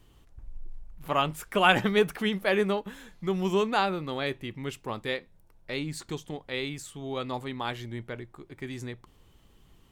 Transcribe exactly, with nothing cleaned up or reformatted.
Pronto, claramente que o Império não, não mudou nada, não é? Tipo, mas pronto, é, é isso que eles estão... É isso a nova imagem do Império que a Disney